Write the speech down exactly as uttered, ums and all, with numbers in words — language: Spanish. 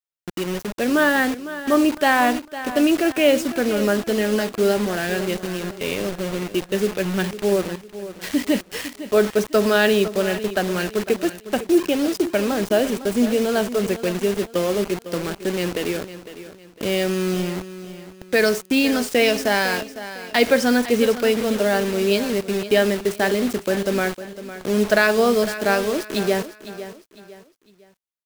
sentirme súper mal, vomitar, que también creo que es súper normal tener una cruda moral al día siguiente, o sea, sentirte súper mal por, por pues tomar y ponerte tan mal, porque pues te estás sintiendo súper mal, ¿sabes? Estás sintiendo las consecuencias de todo lo que tomaste el día anterior. Um, pero sí, no sé, o sea, hay personas que sí lo pueden controlar muy bien y definitivamente salen, se pueden tomar un trago, dos tragos y ya, y ya, y ya.